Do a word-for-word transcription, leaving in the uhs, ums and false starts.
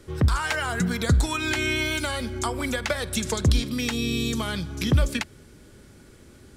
I ride with the coolin' and I win the bet, you forgive me, man. You know if